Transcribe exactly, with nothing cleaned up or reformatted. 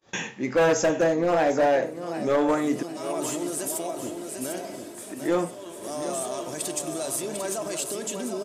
Because sometimes, you know, I got no money to... Amazonas é foco, né? Viu? O restante do Brasil, mas ao restante do mundo.